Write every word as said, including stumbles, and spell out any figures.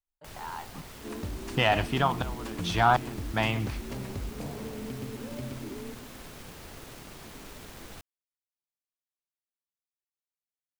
Yeah, and if you don't know what a giant mank...